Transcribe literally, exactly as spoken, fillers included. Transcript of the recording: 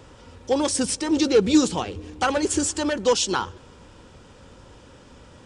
কোনো সিস্টেম যদি অ্যাবিউজ হয় তার মানে সিস্টেমের দোষ না,